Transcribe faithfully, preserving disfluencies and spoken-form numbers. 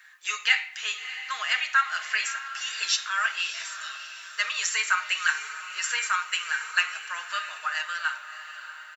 You get paid. No, every time a phrase, P H R A S E. That means you say something lah. You say something lah, like a proverb or whatever lah.